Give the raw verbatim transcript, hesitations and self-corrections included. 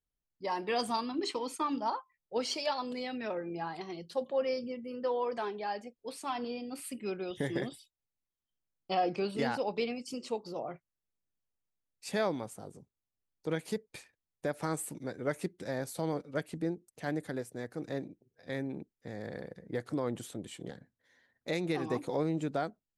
Yani biraz anlamış olsam da o şeyi anlayamıyorum yani. Hani top oraya girdiğinde oradan gelecek. O sahneyi nasıl görüyorsunuz? Ee, gözünüzü Ya o benim için çok zor. şey olması lazım. Rakip defans rakip e, son rakibin kendi kalesine yakın en en e, yakın oyuncusunu düşün yani. En gerideki Tamam. oyuncudan